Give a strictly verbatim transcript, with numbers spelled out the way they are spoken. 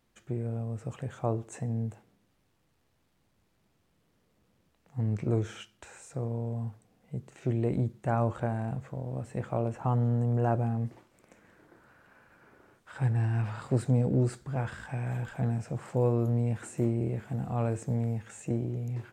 spüren, die so ein bisschen kalt sind. Und Lust, so in die Fülle eintauchen, von was ich alles habe im Leben. Können einfach aus mir ausbrechen, können so voll mich sein, können alles mich sein.